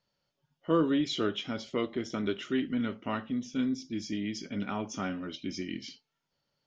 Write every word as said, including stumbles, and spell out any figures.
Her research has focused on the treatment of Parkinson's disease and Alzheimer's disease.